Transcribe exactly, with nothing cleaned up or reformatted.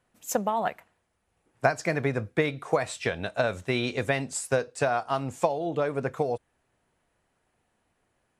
symbolic? That's going to be the big question of the events that uh, unfold over the course.